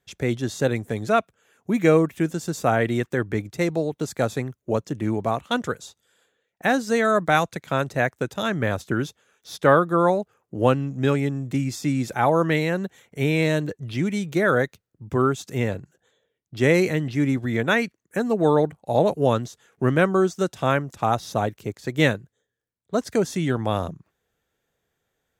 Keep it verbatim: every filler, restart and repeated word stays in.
Paige is setting things up. We go to the society at their big table discussing what to do about Huntress. As they are about to contact the Time Masters, Stargirl, one million D C's Our Man, and Judy Garrick burst in. Jay and Judy reunite, and the world, all at once, remembers the time-tossed sidekicks again. Let's go see your mom.